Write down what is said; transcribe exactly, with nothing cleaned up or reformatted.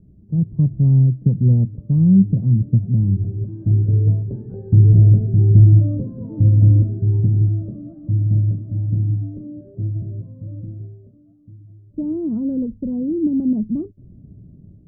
ถ้าพอปลาจบรอคว้ายจะเอามาจากบ้านจ้าเอาเลยลูกไตรนึงมันเนี่ยนัด